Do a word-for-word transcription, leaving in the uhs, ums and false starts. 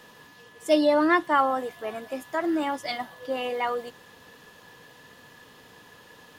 Se llevan a cabo diferentes torneos en los que el Auditorio